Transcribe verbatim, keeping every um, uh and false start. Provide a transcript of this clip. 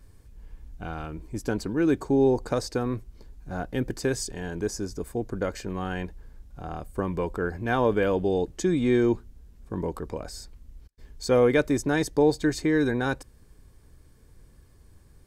Um, he's done some really cool custom uh, impetus, and this is the full production line uh, from Boker, now available to you from Boker Plus. So we got these nice bolsters here. They're not